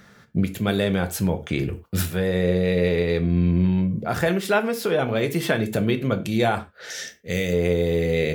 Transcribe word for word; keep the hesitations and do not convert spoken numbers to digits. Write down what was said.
מתמלא מעצמו כאילו. והחל משלב מסוים ראיתי שאני תמיד מגיע אה,